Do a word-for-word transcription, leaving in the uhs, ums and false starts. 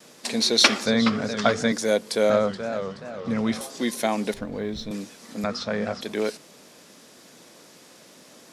consistent thing. I, th- I think that uh, you know we've we've found different ways, and, and that's how you have to do it.